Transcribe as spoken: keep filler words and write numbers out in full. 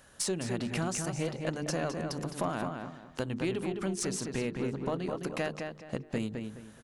Sooner had he cast the head and the tail into the fire than a beautiful princess appeared where the body of the cat had been.